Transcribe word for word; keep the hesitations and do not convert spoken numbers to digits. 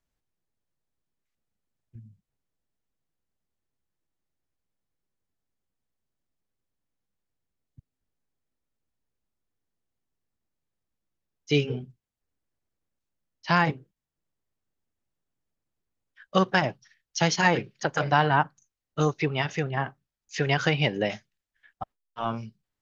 อืมจริงใช่เออแปลกใช่ใช่จะจำได้ละเออฟิลเนี้ยฟิลเนี้ยฟิลเนี้ยเคยเห็นเลยอืม